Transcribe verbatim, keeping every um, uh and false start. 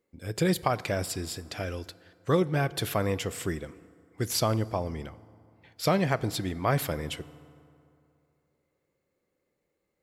Uh, today's podcast is entitled Roadmap to Financial Freedom with Sonia Palomino. Sonia happens to be my financial